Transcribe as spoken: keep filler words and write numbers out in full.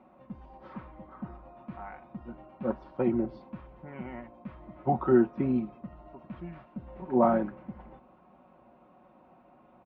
Alright, that's famous Booker T line.